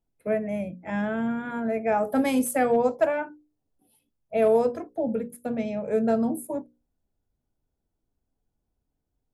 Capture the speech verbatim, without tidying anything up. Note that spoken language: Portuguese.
Pro Enem. Ah, legal. Também isso é outra, é outro público também. Eu, eu ainda não fui.